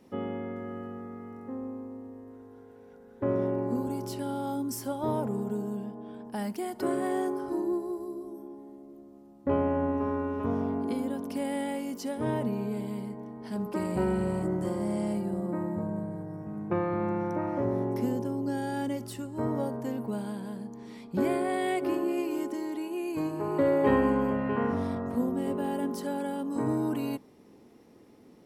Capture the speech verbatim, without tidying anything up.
우리 처음 서로를 알게 된 후 이렇게 이 자리에 함께 있네요. 그동안의 추억들과 얘기들이 봄의 바람처럼 우리